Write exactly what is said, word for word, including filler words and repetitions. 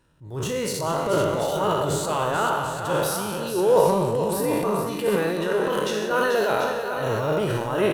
मुझे इस बात पर बहुत गुस्सा आया जब सीईओ हम दूसरी कंपनी के मैनेजरों पर चिल्लाने लगा और वह भी हमारी